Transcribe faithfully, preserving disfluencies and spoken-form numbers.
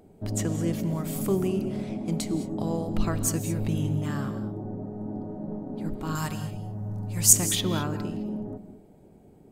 to live more fully into all parts of your being now. Your body, your sexuality,